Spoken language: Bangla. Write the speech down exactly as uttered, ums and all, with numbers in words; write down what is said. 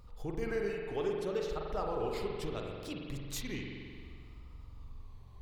হোটেলের এই কলের জলের স্বাদটা আমার অসহ্য লাগে, কি বিচ্ছিরি!